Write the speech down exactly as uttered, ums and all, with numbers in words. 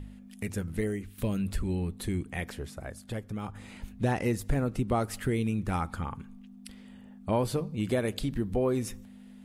It's a very fun tool to exercise. Check them out. That is penalty box training dot com. Also, you got to keep your boys